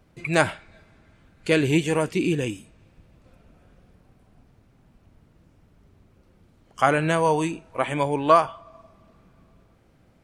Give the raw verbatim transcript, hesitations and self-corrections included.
fitnah kal hijrati ilai. Qala an-Nawawi rahimahullah